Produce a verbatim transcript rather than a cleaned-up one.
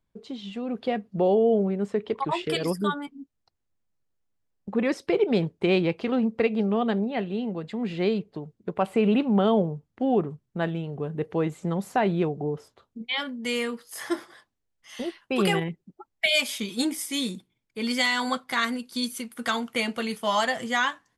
Eu te juro que é bom e não sei o quê, porque o Como que cheiro era eles horrível. comem? Guri, eu experimentei, aquilo impregnou na minha língua de um jeito. Eu passei limão puro na língua depois e não saía o gosto. Meu Deus. Enfim, Porque o né? peixe em si, ele já é uma carne que se ficar um tempo ali fora, já.